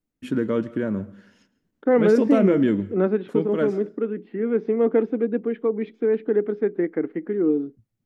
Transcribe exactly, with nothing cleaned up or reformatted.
bicho legal de criar, não. Cara, Mas mas então tá, meu assim, amigo. nossa Foi um discussão foi prazer. muito produtiva, assim, mas eu quero saber depois qual bicho que você vai escolher pra C T, cara. Fiquei curioso.